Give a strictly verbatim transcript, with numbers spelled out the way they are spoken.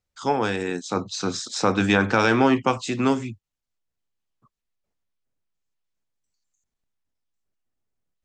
Écran et ça, ça, ça devient carrément une partie de nos vies.